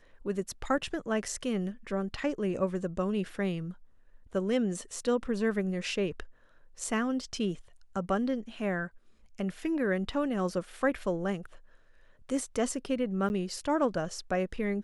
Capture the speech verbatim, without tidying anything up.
with its parchment-like skin drawn tightly over the bony frame, the limbs still preserving their shape, sound teeth, abundant hair, and finger and toenails of frightful length. This desiccated mummy startled us by appearing